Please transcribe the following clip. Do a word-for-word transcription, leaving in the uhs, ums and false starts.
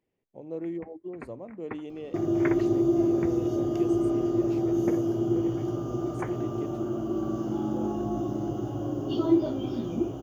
Onlara üye olduğun zaman böyle yeni gelişme, eee, piyasası yeni gelişmeleri görebiliyorsun. Aksine denk getiriyor. Şu anda